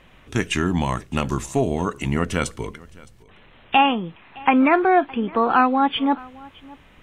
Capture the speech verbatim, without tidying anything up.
Picture marked number four in your test book. A. A number of people are watching a